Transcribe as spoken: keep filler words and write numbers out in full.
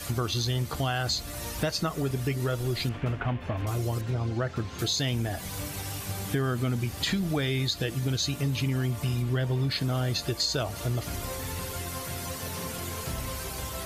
versus in class. That's not where the big revolution is going to come from. I want to be on record for saying that. There are going to be two ways that you're going to see engineering be revolutionized itself. And the